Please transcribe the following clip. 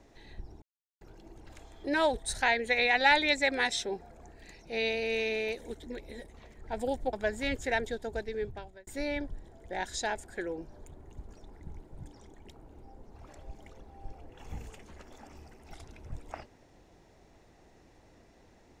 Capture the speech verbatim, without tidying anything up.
נוטס, חיים, זה עלה לי איזה משהו. עברו פה פרווזים, צילמתי אותו קודם עם פרווזים, ועכשיו כלום.